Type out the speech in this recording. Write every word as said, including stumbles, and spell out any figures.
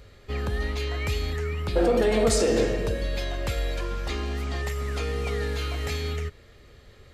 Eu tô bem, e você?